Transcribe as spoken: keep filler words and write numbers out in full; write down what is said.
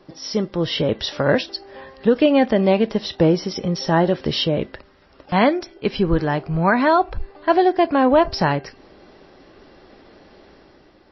simple shapes first, looking at the negative spaces inside of the shape. And if you would like more help, have a look at my website